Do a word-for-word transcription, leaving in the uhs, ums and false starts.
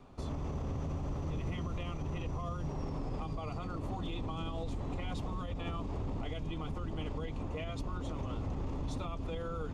Get a hammer down and hit it hard. I'm about one hundred forty-eight miles from Casper right now. I got to do my thirty minute break in Casper, so I'm going to stop there and